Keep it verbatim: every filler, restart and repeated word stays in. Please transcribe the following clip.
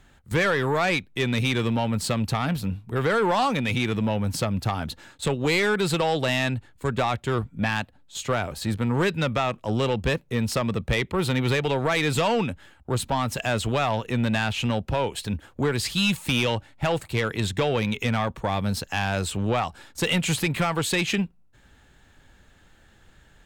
very right in the heat of the moment sometimes, and we're very wrong in the heat of the moment sometimes. So where does it all land for Doctor Matt Strauss? He's been written about a little bit in some of the papers, and he was able to write his own response as well in the National Post. And where does he feel healthcare is going in our province as well? It's an interesting conversation.